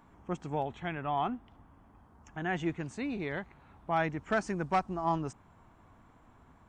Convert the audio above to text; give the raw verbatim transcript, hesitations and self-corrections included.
First of all, turn it on, and as you can see here, by depressing the button on the